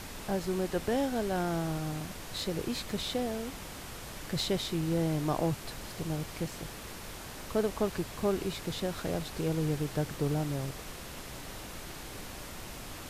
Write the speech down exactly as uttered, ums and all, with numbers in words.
אז הוא מדבר על ה... שלאיש כשר קשה שיהיה מעות, זאת אומרת כסף. קודם כל, כי כל איש כשר חייב שתהיה לו ירידה גדולה מאוד.